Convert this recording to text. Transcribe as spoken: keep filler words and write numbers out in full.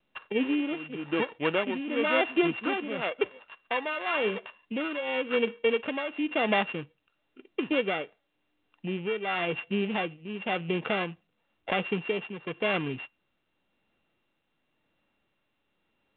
He the, when that was the mask gets pregnant on my life. Dude ass in a, in a commercial, he talking about some. He's like, we realize these have these have become quite sensational for families.